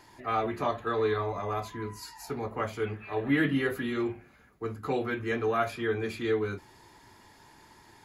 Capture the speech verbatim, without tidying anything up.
Uh, we talked earlier, I'll, I'll ask you a similar question. A weird year for you with COVID, the end of last year and this year with